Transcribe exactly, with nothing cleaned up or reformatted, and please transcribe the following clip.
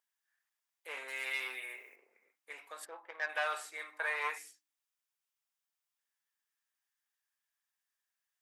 Eh, el consejo que me han dado siempre es